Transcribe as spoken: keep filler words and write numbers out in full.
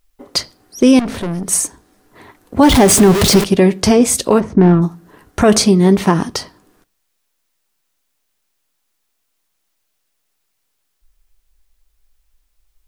The influence. What has no particular taste or smell? Protein and fat.